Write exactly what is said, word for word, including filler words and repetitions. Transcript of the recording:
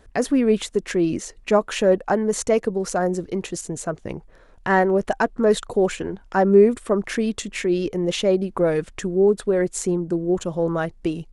As we reached the trees, Jock showed unmistakable signs of interest in something, and with the utmost caution, I moved from tree to tree in the shady grove towards where it seemed the waterhole might be.